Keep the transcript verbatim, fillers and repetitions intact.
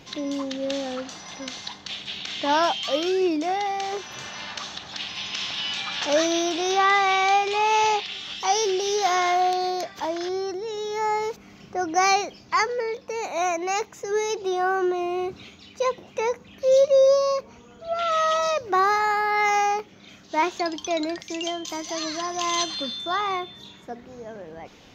Ta öyle öyle öyle öyle öyle. तो guys अब मिलते हैं नेक्स्ट वीडियो में, जब तक के लिए बाय बाय। वैसे अब नेक्स्ट वीडियो में, तब तक बाय बाय, गुड बाय, सभी एवरीवन।